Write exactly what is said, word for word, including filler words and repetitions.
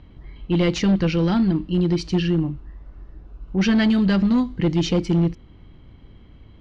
или о чем-то желанном и недостижимом. Уже на нем давно предвещательница